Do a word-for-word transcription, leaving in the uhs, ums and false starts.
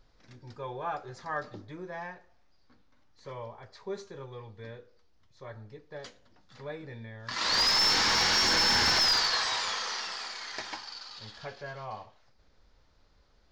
you can go up. It's hard to do that, so I twist it a little bit so I can get that blade in there and cut that off.